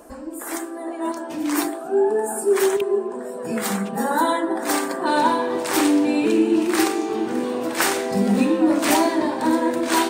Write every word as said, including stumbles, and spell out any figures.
Hati ini demi mengharap